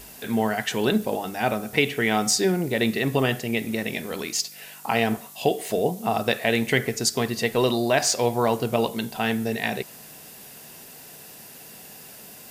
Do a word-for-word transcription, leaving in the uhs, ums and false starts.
more actual info on that on the Patreon soon, getting to implementing it and getting it released. I am hopeful uh, that adding trinkets is going to take a little less overall development time than adding